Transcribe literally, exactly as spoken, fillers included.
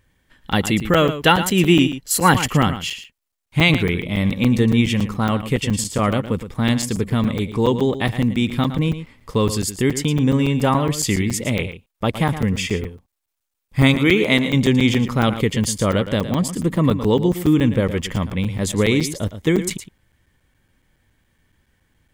itpro.tv slash crunch. Hangry, an Indonesian cloud kitchen startup with plans to become a global F and B company, closes thirteen million dollars Series A by Catherine Shu. Hangry, an Indonesian cloud kitchen startup that wants to become a global food and beverage company, has raised a thirteen